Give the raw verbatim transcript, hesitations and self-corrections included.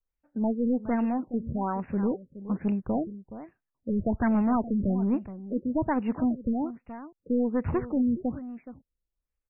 Majoritairement, ce sera en solo, en solitaire, et certains moments accompagnés, et tout ça part du constat que je trouve que nous sortons